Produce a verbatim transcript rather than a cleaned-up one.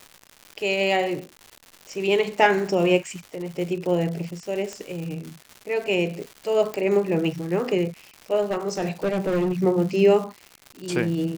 que si bien están, todavía existen este tipo de profesores, eh, creo que todos creemos lo mismo, ¿no? Que todos vamos a la escuela por el mismo motivo y, sí.